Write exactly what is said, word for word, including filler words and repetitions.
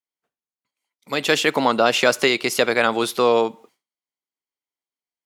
Mai ce aș recomanda, și asta e chestia pe care am văzut-o